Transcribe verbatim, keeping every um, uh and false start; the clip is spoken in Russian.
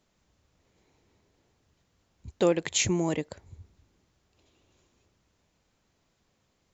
толик чморик